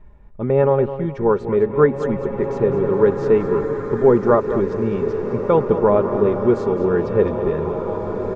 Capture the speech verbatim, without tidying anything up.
A man on a huge horse made a great sweep at Dick's head with a red saber. The boy dropped to his knees and felt the broad blade whistle where his head had been.